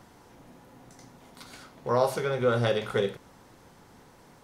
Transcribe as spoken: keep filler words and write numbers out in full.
We're also going to go ahead and create a